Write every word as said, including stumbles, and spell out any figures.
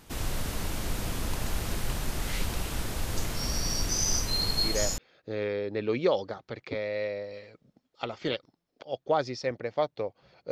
Dire, ehm, nello yoga, perché alla fine ho quasi sempre fatto, uhm